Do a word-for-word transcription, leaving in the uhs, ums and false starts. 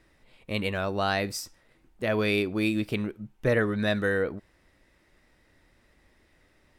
and in our lives. That way we, we can better remember